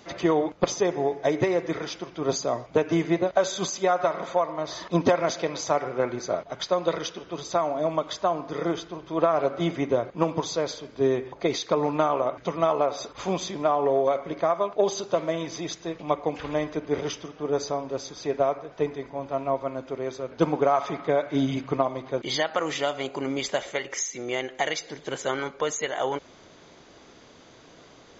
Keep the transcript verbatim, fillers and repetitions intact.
que eu percebo a ideia de reestruturação da dívida associada às reformas internas que é necessário realizar. A questão da reestruturação é uma questão de reestruturar a dívida num processo de okay, escaloná-la, torná-la funcional ou aplicável, ou se também existe uma componente de reestruturação da sociedade, tendo em conta a nova natureza demográfica e económica. Já para o jovem economista Félix Simeone, a reestruturação não pode ser a única